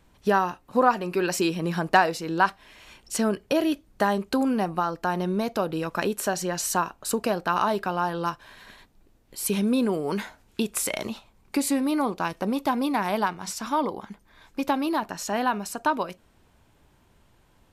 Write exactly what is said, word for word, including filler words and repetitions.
Ja hurahdin kyllä siihen ihan täysillä. Se on erittäin tunnevaltainen metodi, joka itse asiassa sukeltaa aika lailla siihen minuun itseeni. Kysyy minulta, että mitä minä elämässä haluan, mitä minä tässä elämässä tavoittelen.